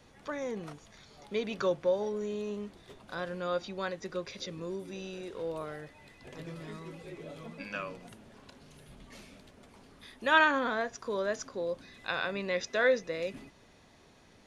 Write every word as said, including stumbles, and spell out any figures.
friends. Maybe go bowling. I don't know if you wanted to go catch a movie or I don't know. No. No, no, no, no. That's cool. That's cool. Uh, I mean, there's Thursday.